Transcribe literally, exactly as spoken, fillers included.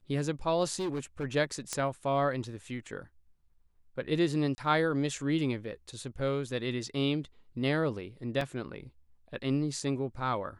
He has a policy which projects itself far into the future, but it is an entire misreading of it to suppose that it is aimed narrowly and definitely at any single power.